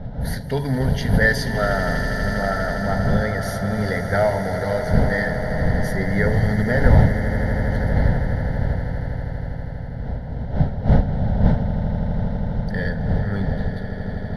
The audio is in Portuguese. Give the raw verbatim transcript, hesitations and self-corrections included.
Se todo mundo tivesse uma, uma, uma mãe assim, legal, amorosa, né? Seria um mundo melhor. É, muito.